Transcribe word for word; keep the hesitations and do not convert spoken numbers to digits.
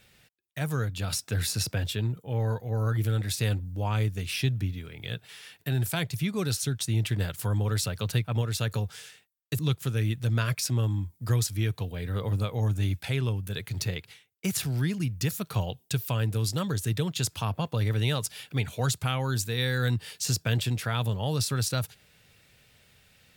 ever adjust their suspension or or even understand why they should be doing it. And in fact, if you go to search the internet for a motorcycle, take a motorcycle, look for the the maximum gross vehicle weight or, or the or the payload that it can take. It's really difficult to find those numbers. They don't just pop up like everything else. I mean, horsepower is there and suspension travel and all this sort of stuff.